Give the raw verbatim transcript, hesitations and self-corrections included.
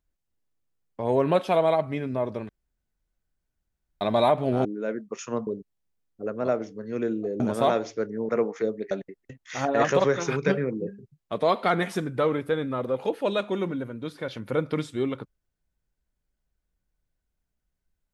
هو الماتش على ملعب مين النهارده؟ على ملعبهم هم. على لعيبه برشلونه دول، على ملعب اسبانيول، هم اللي ملعب صح. اسبانيول ضربوا فيه قبل كده. هيخافوا اتوقع يحسبوه تاني ولا ايه؟ اتوقع نحسم الدوري تاني النهارده. الخوف والله كله من ليفاندوسكي، عشان فران توريس بيقول لك